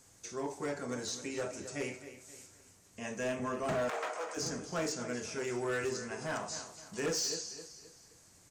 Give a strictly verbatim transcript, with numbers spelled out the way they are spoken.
Real quick, I'm going to speed up the tape, and then we're going to put this in place, and I'm going to show you where it is in the house. This